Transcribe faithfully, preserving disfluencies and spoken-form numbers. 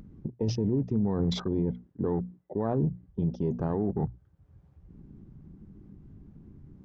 Es el último en subir, lo cual inquieta a Hugo.